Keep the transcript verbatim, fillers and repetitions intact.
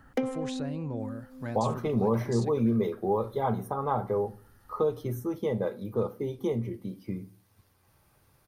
黄黑摩是位于美国亚利桑那州科奇斯县的一个非建制地区。